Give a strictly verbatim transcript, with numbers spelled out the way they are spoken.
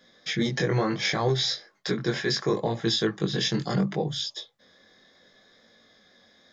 Schwieterman-Schauss took the fiscal officer position unopposed.